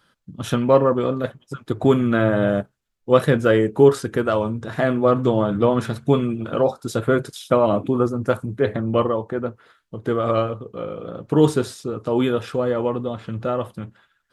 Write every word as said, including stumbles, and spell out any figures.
عشان بره بيقول لك لازم تكون آه، واخد زي كورس كده او امتحان برضه، اللي هو مش هتكون رحت سافرت تشتغل على طول، لازم تمتحن بره وكده. وبتبقى بروسيس طويلة شوية برضه عشان تعرف